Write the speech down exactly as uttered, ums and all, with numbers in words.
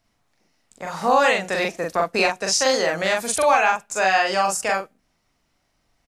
Jag hör inte riktigt vad Peter säger, men jag förstår att jag ska